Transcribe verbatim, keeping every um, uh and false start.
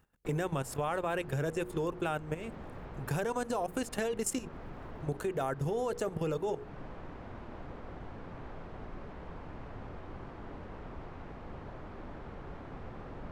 इन मसवाड़ वारे घर जे floor plan में घर मंझि ऑफिस ठहियल ॾिसी मूंखे ॾाढो अचंभो लॻो।